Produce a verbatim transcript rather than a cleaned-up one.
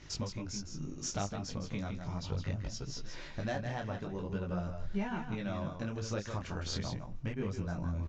smoking, stopping smoking on hospital campuses, and that had like a little bit of a, yeah, you know, and it was like controversial. Maybe it wasn't that long